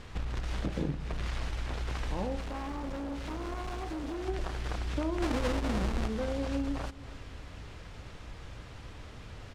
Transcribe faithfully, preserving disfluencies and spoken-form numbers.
Oh, Father, Father, show me my way.